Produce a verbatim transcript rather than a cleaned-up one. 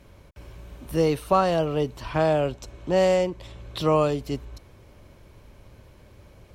The fiery-haired man tried it.